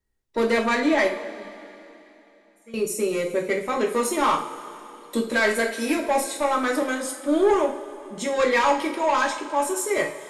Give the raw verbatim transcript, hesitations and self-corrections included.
Poder avaliar. Sim, sim, é, foi o que ele falou. Ele falou assim, ó, tu traz aqui, eu posso te falar mais ou menos por de olhar o que, que eu acho que possa ser.